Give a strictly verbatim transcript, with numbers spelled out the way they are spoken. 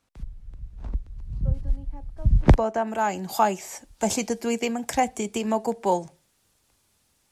Doeddwn i heb gael gwybod am rain chwaith, felly dydw i ddim yn credu dim o gwbl.